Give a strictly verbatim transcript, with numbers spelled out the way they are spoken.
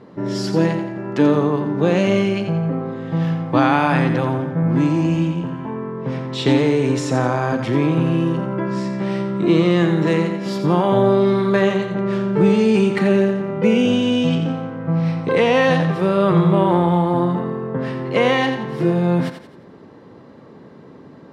swept away. Why don't we chase our dreams? In this moment we could be evermore, ever.